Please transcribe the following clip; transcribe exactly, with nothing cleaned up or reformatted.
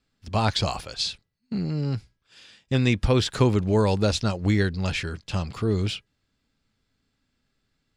the box office. Hmm. In the post-COVID world, that's not weird unless you're Tom Cruise.